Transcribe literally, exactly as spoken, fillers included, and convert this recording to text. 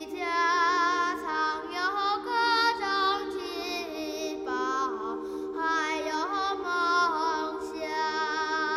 家常有各种珍宝，还有梦想。